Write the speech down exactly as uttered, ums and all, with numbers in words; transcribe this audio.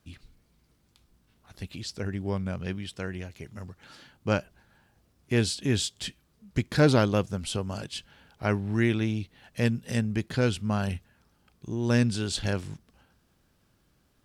I think he's thirty-one now. Maybe he's thirty. I can't remember. But is is to, because I love them so much, I really, and, and because my lenses have